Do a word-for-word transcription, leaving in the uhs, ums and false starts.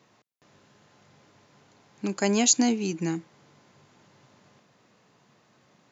ну конечно видно